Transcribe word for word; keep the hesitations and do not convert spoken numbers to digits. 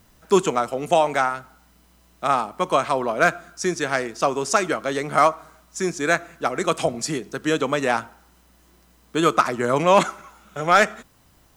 都仲係恐慌㗎。啊，不過後來咧先至係受到西洋嘅影響，先至咧由呢個銅錢就變咗做乜嘢啊？變咗做大洋咯，係咪？